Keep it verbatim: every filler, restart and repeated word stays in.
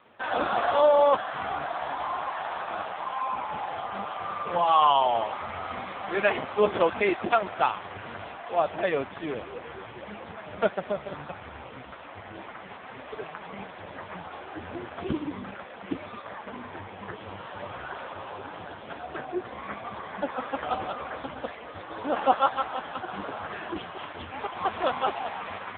Oh!哇！原来桌球可以这样打，哇，太有趣了！哈哈哈哈哈！